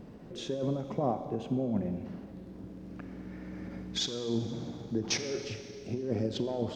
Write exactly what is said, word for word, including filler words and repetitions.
seven o'clock this morning. So the church here has lost